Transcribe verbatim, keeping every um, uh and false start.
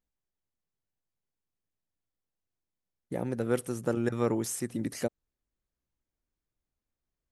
يا عم ده فيرتس، ده الليفر والسيتي بيتخانقوا.